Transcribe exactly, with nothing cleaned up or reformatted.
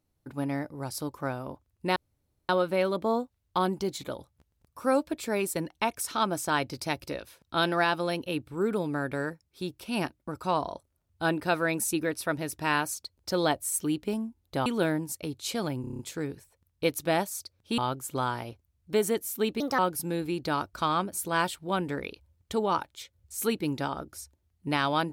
winner Russell Crowe. Now available on digital. Crowe portrays an ex-homicide detective, unraveling a brutal murder he can't recall, uncovering secrets from his past to let sleeping dogs. He learns a chilling truth. It's best he dogs lie. Visit sleepingdogsmovie.com slash Wondery to watch Sleeping Dogs, now on